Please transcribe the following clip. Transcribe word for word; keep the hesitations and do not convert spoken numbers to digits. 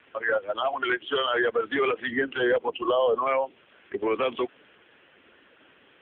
había ganado una elección, había perdido la siguiente, había postulado de nuevo, y por lo tanto